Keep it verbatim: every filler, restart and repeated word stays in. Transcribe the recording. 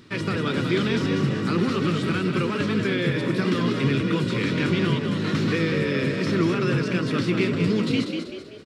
Está de vacaciones, algunos nos estarán probablemente escuchando en el coche, camino de ese lugar de descanso, así que muchísimo.